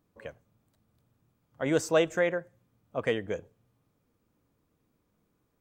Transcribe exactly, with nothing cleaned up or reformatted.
Okay. Are you a slave trader? Okay, you're good.